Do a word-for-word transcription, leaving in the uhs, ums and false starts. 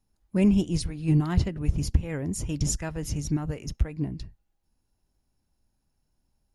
When he is reunited with his parents, he discovers his mother is pregnant.